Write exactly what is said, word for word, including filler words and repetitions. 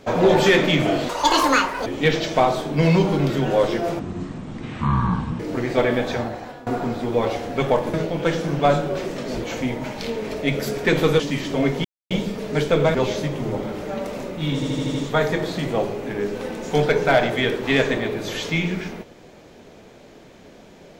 O objetivo é transformar este espaço num núcleo museológico, provisoriamente chama núcleo museológico da Porta, num contexto urbano dos Figos, em que se pretende fazer que estão aqui, mas também eles se situam. E vai ser possível eh, contactar e ver diretamente esses vestígios.